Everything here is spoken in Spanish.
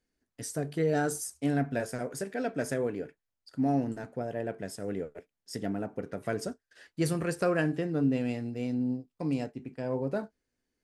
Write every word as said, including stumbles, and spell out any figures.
Esta quedas en la plaza, cerca de la Plaza de Bolívar. Es como a una cuadra de la Plaza de Bolívar. Se llama La Puerta Falsa. Y es un restaurante en donde venden comida típica de Bogotá.